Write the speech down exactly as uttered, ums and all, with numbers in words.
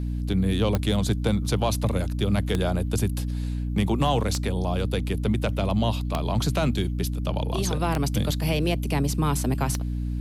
niin jollakin on sitten se vastareaktio näköjään, että sitten niin kuin naureskellaan jotenkin, että mitä täällä mahtaillaan. Onko se tämän tyyppistä tavallaan? Ihan se? Varmasti, niin. Koska hei, miettikää missä maassa me kasvamme.